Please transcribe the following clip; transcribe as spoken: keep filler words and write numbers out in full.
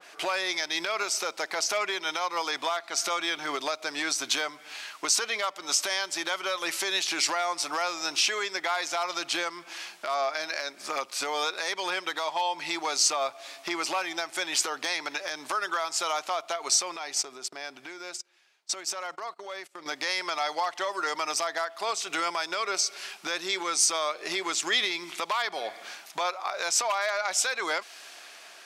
playing, and he noticed that the custodian, an elderly black custodian who would let them use the gym, was sitting up in the stands. He'd evidently finished his rounds, and rather than shooing the guys out of the gym uh, and, and uh, to enable him to go home, he was, uh, he was letting them finish their game. And, and Vernon Ground said, I thought that was so nice of this man to do this. So he said, I broke away from the game and I walked over to him, and as I got closer to him, I noticed that he was, uh, he was reading the Bible. But I, so I, I said to him,